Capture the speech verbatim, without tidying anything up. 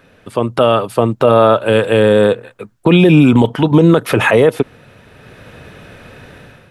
فانت فانت آه، آه، كل المطلوب منك في الحياة